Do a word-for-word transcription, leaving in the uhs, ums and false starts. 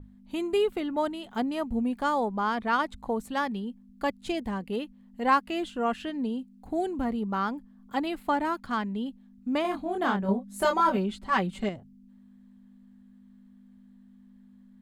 હિન્દી ફિલ્મોની અન્ય ભૂમિકાઓમાં રાજ ખોસલાની કચ્ચે ધાગે, રાકેશ રોશનની ખૂન ભરી માંગ અને ફરાહ ખાનની મૈં હૂં નાનો સમાવેશ થાય છે.